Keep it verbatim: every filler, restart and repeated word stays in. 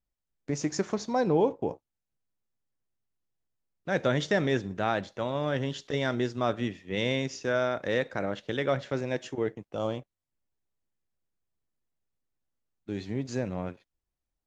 Pensei que você fosse mais novo, pô. Não, então a gente tem a mesma idade, então a gente tem a mesma vivência. É, cara, eu acho que é legal a gente fazer network, então, hein? dois mil e dezenove.